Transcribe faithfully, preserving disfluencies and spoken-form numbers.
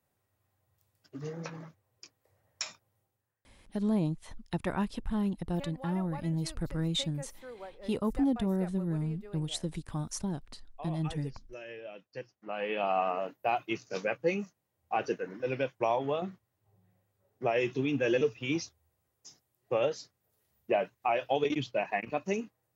At length, after occupying about an hour in these preparations, he opened the door of the room in which the Vicomte slept and entered. Just like, uh, just like uh, that is the wrapping. I did a little bit flour, like doing the little piece first. Yeah, I always use the hand cutting.